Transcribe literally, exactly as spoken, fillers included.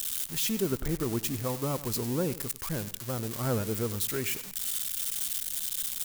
The sheet of the paper which he held up was a lake of print around an islet of illustration.